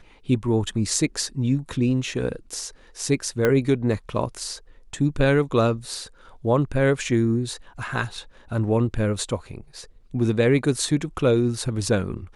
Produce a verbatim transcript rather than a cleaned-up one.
He brought me six new clean shirts, six very good neckcloths, two pair of gloves, one pair of shoes, a hat, and one pair of stockings, with a very good suit of clothes of his own,